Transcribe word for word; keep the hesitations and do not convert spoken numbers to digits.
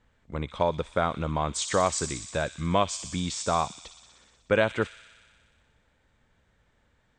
when he called the fountain a monstrosity that must be stopped. But after